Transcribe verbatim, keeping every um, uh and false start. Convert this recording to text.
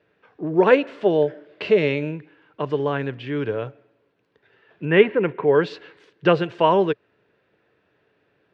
rightful king of the line of Judah. Nathan, of course, doesn't follow the